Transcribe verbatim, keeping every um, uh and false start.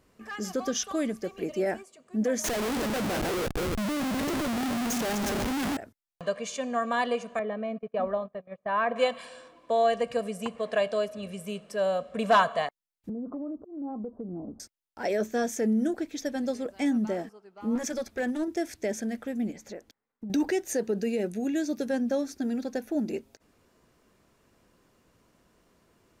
s'do të shkojë në këtë pritje, ndërsa ju të babave. Do kishte qenë normale që parlamenti t'ia uronte mirëseardhjen, po edhe kjo vizitë po trajtohet si një vizitë private. Në një komunikim në A B C News, ajo tha se nuk e kishte vendosur ende nëse do të pranonte ftesën e kryeministrit. Duket se P D-ja e Vulës do të vendosë në minutat e fundit